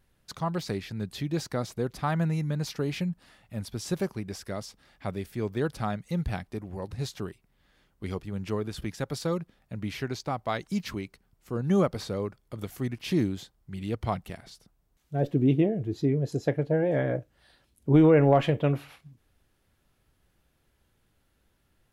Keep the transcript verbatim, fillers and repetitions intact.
this conversation, the two discuss their time in the administration and specifically discuss how they feel their time impacted world history. We hope you enjoy this week's episode and be sure to stop by each week for a new episode of the Free to Choose Media Podcast. Nice to be here and to see you, Mister Secretary. Uh, we were in Washington f-